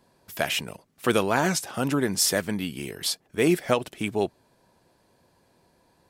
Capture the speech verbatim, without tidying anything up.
Professional. For the last one hundred seventy years, they've helped people